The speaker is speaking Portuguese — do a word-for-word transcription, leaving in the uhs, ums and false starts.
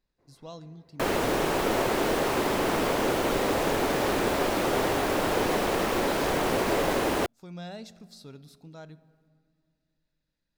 Visual e multimédia. Foi uma ex-professora do secundário